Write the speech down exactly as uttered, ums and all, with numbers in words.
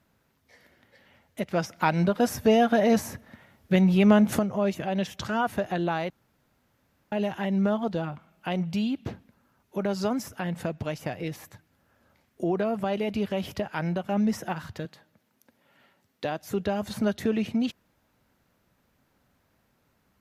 Etwas anderes wäre es, wenn jemand von euch eine Strafe erleidet, weil er ein Mörder, ein Dieb oder sonst ein Verbrecher ist oder weil er die Rechte anderer missachtet. Dazu darf es natürlich nicht